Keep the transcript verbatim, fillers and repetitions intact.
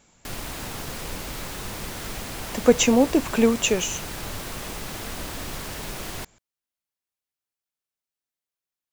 ты почему ты включишь